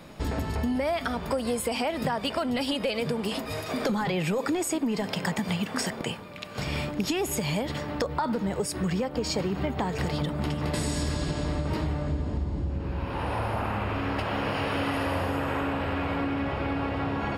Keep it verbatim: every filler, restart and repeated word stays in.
मैं आपको ये जहर दादी को नहीं देने दूंगी। तुम्हारे रोकने से मीरा के कदम नहीं रुक सकते। ये जहर तो अब मैं उस बुढ़िया के शरीर में डालकर ही रहूंगी।